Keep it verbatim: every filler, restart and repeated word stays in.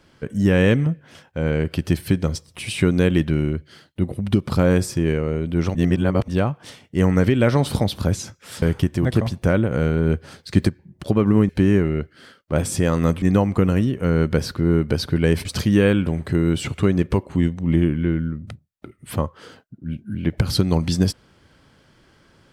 I A M, euh, qui était fait d'institutionnels et de, de groupes de presse et euh, de gens qui aimaient de la média. Et on avait l'agence France Presse, euh, qui était au D'accord. Capital, euh, ce qui était probablement une paix. Euh, bah, c'est un, une énorme connerie euh, parce que parce que la F industrielle, donc euh, surtout à une époque où, où les, le, le, enfin, les personnes dans le business